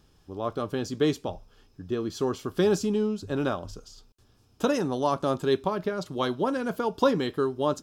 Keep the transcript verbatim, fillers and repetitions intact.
with Locked On Fantasy Baseball, your daily source for fantasy news and analysis. Today in the Locked On Today podcast, why one N F L playmaker wants